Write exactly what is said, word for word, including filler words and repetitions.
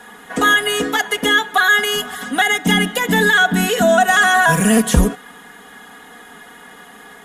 पानीपत का पानी मेरे करके गुलाबी हो रहा।